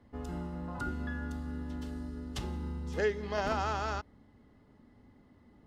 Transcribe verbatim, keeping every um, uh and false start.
Take my